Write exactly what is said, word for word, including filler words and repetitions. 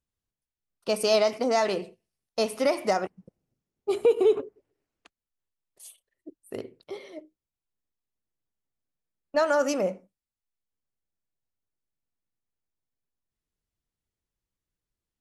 Que sí, era el tres de abril. Es tres de abril. Sí. No, no, dime.